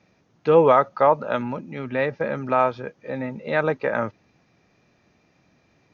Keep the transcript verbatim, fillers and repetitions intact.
Doha kan en moet nieuw leven inblazen in een eerlijke en